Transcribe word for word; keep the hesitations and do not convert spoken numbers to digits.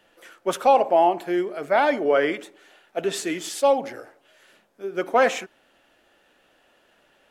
was called upon to evaluate a deceased soldier. The question,